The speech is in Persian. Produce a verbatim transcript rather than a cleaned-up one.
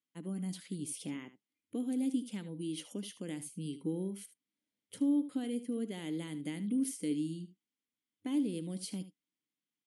زبانش خیس کرد. با حالتی کم و بیش خشک و رسمی گفت تو کارتو در لندن دوست داری؟ بله متشکرم.